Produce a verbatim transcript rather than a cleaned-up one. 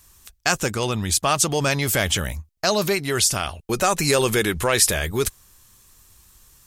Ethical and responsible manufacturing. Elevate your style without the elevated price tag with